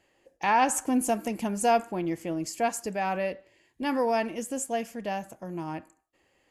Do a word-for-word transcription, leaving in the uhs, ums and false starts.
Ask when something comes up, when you're feeling stressed about it. Number one, is this life or death or not?